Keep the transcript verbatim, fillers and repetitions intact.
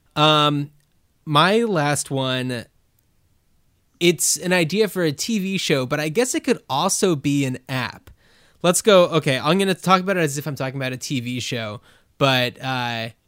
Um, my last one, it's an idea for a T V show, but I guess it could also be an app. Let's go. Okay, I'm going to talk about it as if I'm talking about a T V show, but uh,